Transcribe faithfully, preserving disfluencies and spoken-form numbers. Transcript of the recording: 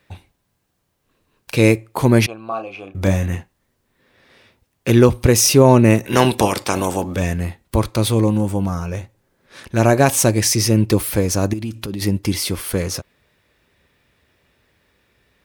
che come c'è il male c'è il bene, e l'oppressione non porta nuovo bene, porta solo nuovo male. La ragazza che si sente offesa ha diritto di sentirsi offesa.